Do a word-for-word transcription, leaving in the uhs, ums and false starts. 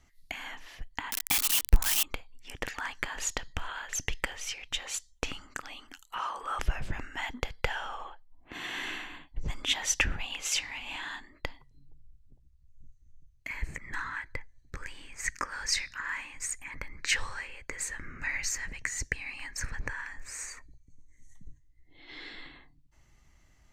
If at any point you'd like us to pause because you're just tingling all over from head to toe, then just raise your hand. If not, please close your eyes and enjoy this immersive experience with us.